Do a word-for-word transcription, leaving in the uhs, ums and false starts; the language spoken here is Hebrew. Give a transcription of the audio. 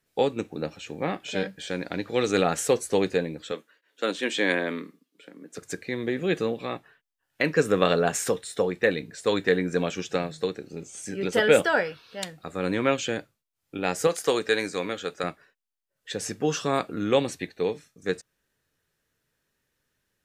עוד נקודה חשובה, ש, שאני אני קורא לזה לעשות סטורי טיילינג. עכשיו, יש אנשים שהם, שהם מצקצקים בעברית, אז אומרים לך, אין כזה דבר לעשות סטורי טיילינג. סטורי טיילינג זה משהו שאתה, סטורי טיילינג זה לספר. story, כן. אבל אני אומר שלעשות סטורי טיילינג זה אומר שאתה, שהסיפור שלך לא מספיק טוב,